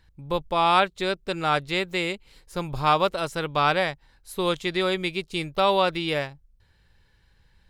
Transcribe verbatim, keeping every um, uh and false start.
बपार च तनाजे दे संभावत असर बारै सोचदे होई मिगी चिंता होआ दी ऐ।